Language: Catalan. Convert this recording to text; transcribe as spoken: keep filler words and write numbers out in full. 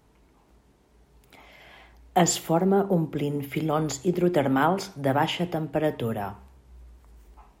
Es forma omplint filons hidrotermals de baixa temperatura.